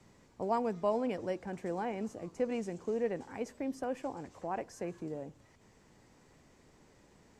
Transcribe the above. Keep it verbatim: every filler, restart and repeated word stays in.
Along with bowling at Lake Country Lanes, activities included an ice cream social and aquatic safety day.